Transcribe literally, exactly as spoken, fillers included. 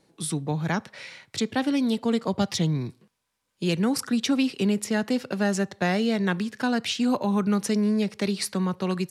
Zubohrad připravili několik opatření. Jednou z klíčových iniciativ V Z P je nabídka lepšího ohodnocení některých stomatologických